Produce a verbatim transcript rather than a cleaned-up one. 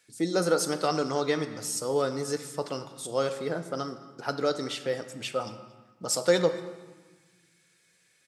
الفيل الازرق سمعت عنه ان هو جامد، بس هو نزل في فتره انا كنت صغير فيها، فانا م- لحد دلوقتي مش فاهم مش فاهمه، بس هتقدر.